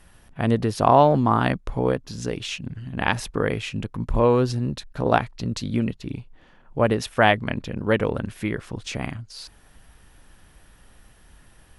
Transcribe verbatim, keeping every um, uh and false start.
and it is all my poetization and aspiration to compose and collect into unity what is fragment and riddle and fearful chance.